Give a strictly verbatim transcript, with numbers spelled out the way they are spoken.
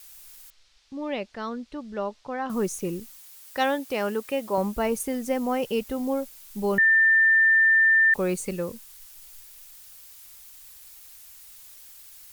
মোৰ একাউণ্টটো ব্লক কৰা হৈছিল কাৰণ তেওঁলোকে গম পাইছিল যে মই এইটো মোৰ বন্ধুৰ কৰিছিলোঁ।